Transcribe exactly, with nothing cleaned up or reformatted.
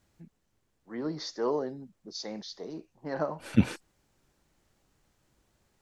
really still in the same state, you know?